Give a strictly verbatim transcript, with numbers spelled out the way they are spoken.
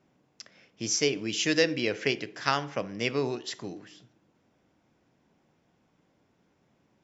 he said we shouldn't be afraid to come from neighbourhood schools